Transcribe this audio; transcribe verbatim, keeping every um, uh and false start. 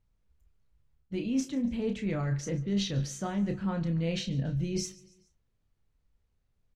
The Eastern Patriarchs and bishops signed the condemnation of these